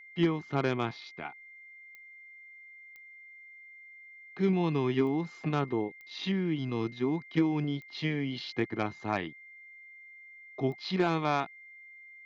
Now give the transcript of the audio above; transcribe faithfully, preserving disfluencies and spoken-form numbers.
表されました。雲の様子など周囲の状況に注意してください。こちらは